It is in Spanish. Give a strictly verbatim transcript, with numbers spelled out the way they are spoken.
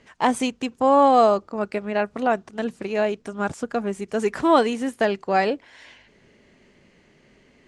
Así tipo, como que mirar por la ventana el frío y tomar su cafecito, así como dices tal cual.